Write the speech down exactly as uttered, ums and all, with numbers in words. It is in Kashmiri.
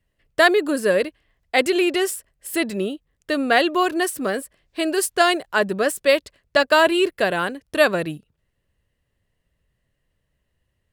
تمہِ گُزٲرۍ ایڈیلیڈس، سڈنی تہٕ میلبورنس منٛز ہندوستٲنۍ ادبس پٮ۪ٹھ تقاریر کران ترٛےٚ ؤری۔